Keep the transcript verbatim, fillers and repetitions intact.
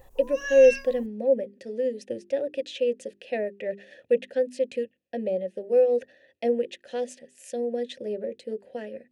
It requires but a moment to lose those delicate shades of character which constitute a man of the world, and which cost us so much labor to acquire.